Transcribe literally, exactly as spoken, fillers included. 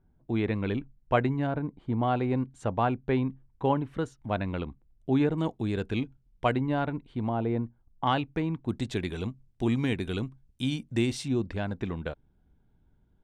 ഉയരങ്ങളിൽ പടിഞ്ഞാറൻ Himalayan subalpine coniferous വനങ്ങളും ഉയർന്ന ഉയരത്തിൽ പടിഞ്ഞാറൻ ഹിമാലയൻ ആൽപൈൻ കുറ്റിച്ചെടികളും പുൽമേടുകളും ഈ ദേശീയോദ്യാനത്തിലുണ്ട്.